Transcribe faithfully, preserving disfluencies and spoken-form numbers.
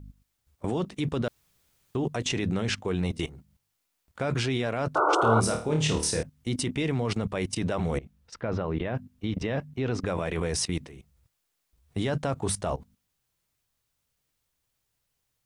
Вот и подошел очередной школьный день. «Как же я рад, что он закончился, и теперь можно пойти домой», — сказал я, идя и разговаривая с Витой. «Я так устал».